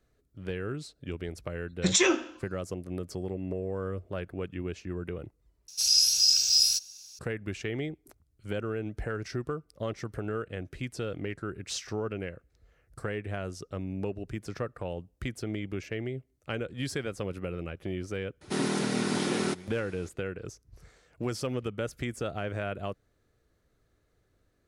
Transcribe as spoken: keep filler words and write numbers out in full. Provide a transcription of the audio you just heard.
theirs, you'll be inspired to figure out something that's a little more like what you wish you were doing. Craig Buscemi, veteran paratrooper, entrepreneur, and pizza maker extraordinaire. Craig has a mobile pizza truck called Pizza Me Buscemi. I know you say that so much better than I can. You say it? There it is. There it is. With some of the best pizza I've had out.